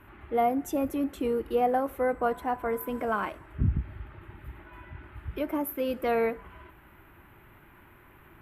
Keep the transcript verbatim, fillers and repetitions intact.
Then change to yellow for both traversing line. You can see the